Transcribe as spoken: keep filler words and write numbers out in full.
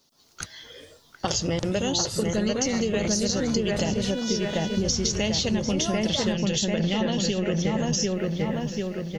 Els membres organitzen diverses activitats i assisteixen a concentracions espanyoles i europees.